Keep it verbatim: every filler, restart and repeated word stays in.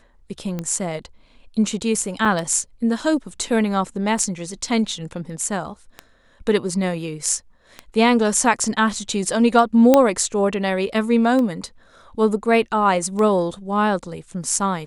the king said, introducing Alice in the hope of turning off the messenger's attention from himself. But it was no use. The Anglo-Saxon attitudes only got more extraordinary every moment, while the great eyes rolled wildly from side